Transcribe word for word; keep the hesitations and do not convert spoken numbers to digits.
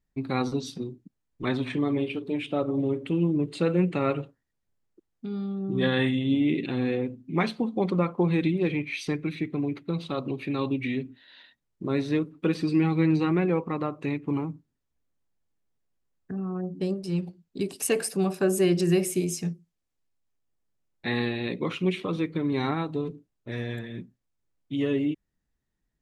Em casa, sim. Mas ultimamente eu tenho estado muito, muito sedentário. E Hum, aí, é, mais por conta da correria, a gente sempre fica muito cansado no final do dia. Mas eu preciso me organizar melhor para dar tempo, né? ah, entendi. E o que que você costuma fazer de exercício? É, gosto muito de fazer caminhada, é, e aí